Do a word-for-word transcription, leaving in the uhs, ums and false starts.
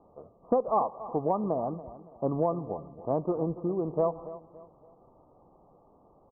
set up for one man and one woman to enter into until